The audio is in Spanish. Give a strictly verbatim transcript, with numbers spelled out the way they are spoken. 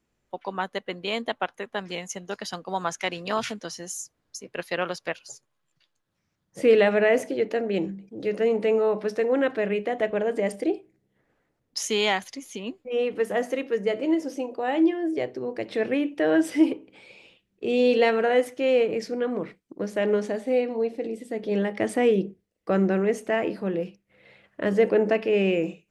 poco más dependiente. Aparte también siento que son como más cariñosos, entonces sí, prefiero los perros. Sí, la verdad es que yo también. Yo también tengo, pues tengo una perrita, ¿te acuerdas de Astrid? Sí, Astrid, sí. Sí, pues Astrid pues ya tiene sus cinco años, ya tuvo cachorritos y la verdad es que es un amor. O sea, nos hace muy felices aquí en la casa y cuando no está, híjole, haz de cuenta que